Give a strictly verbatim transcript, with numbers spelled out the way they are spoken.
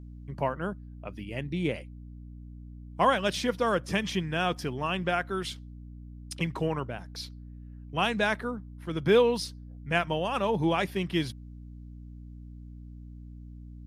partner of the N B A. All right, let's shift our attention now to linebackers and cornerbacks. Linebacker for the Bills, Matt Milano, who I think is